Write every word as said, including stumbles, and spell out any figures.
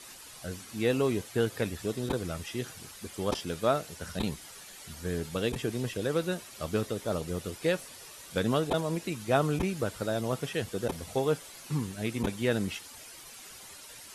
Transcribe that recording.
אז יהיה לו יותר קל לחיות עם זה ולהמשיך בצורה שלווה את החיים. וברגע שיודעים לשלב את זה, הרבה יותר קל, הרבה יותר כיף. ואני אומר גם אמיתי, גם לי בהתחלה היה נורא קשה. אתה יודע, בחורף הייתי מגיע למש...